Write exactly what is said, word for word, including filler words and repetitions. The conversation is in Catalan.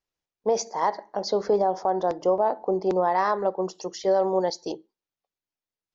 Més tard, el seu fill Alfons el Jove continuarà amb la construcció del monestir.